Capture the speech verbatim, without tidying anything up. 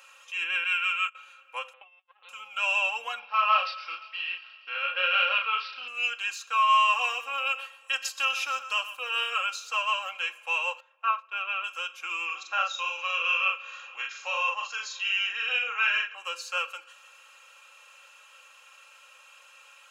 dear, but to know when past should be there ever to discover, it still should the first Sunday fall after the Jews pass over, which falls this year, April the seventh.